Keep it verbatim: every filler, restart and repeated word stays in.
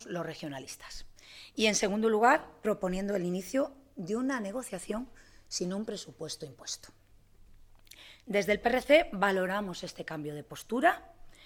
los regionalistas. Y, en segundo lugar, proponiendo el inicio de una negociación sin un presupuesto impuesto. Desde el P R C valoramos este cambio de postura